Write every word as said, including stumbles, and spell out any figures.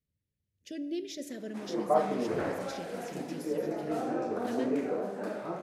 چون نمیشه سوار ماشین زمان شده گذشته کسی رو جستجو کرد.